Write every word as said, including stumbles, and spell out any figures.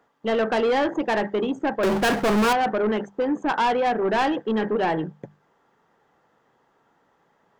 La localidad se caracteriza por estar formada por una extensa área rural y natural.